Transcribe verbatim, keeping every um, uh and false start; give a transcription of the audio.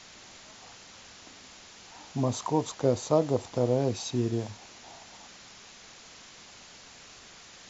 московская сага вторая серия